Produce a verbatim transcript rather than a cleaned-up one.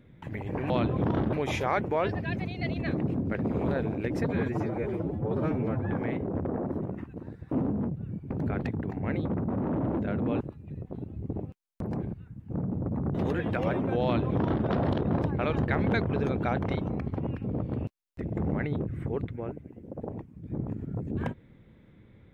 மீண்டும் பால் ரொம்ப short ball. But leg சைடில் அடிச்சிருக்காரு ஒரு ரன் மட்டுமே. Karthik to money. தேர்ட் பால் ஒரு டாட் பால். நல்ல ஒரு கம்பேக் கொடுத்துருக்கான் கார்த்திக். மணி ஃபோர்த் பால்